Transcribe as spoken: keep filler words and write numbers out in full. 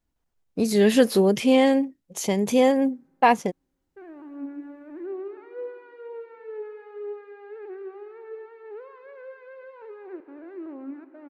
你指的是昨天、前天、大前？